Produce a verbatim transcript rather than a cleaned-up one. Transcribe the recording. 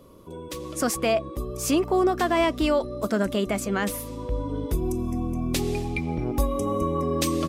そして信仰の輝きをお届けいたします。